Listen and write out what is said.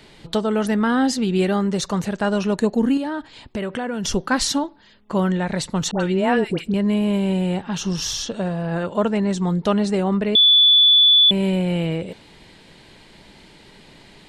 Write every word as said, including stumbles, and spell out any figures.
Todos los demás vivieron desconcertados lo que ocurría, pero claro, en su caso, con la responsabilidad que tiene a sus eh, órdenes montones de hombres, eh,